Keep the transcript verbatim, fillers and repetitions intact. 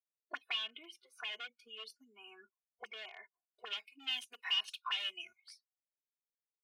The founders decided to use the name "The Dare" to recognize the past pioneers.